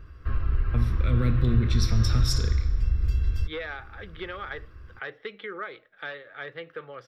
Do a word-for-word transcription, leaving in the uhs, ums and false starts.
have a Red Bull, which is fantastic. Yeah, you know, I I think you're right. I, I think the most